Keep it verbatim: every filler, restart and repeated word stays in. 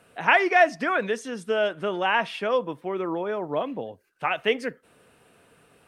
How you guys doing? This is the the last show before the Royal Rumble. Things are